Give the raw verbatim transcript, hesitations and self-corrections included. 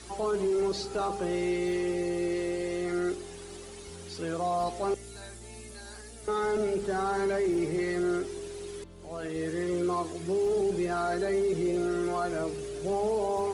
مستقيم صراط الذين أنعمت عليهم غير المغضوب عليهم ولا الضالين.